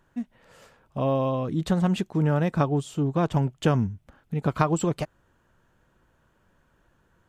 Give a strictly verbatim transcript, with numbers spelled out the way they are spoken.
어, 이천삼십구 년에 가구 수가 정점, 그러니까 가구 수가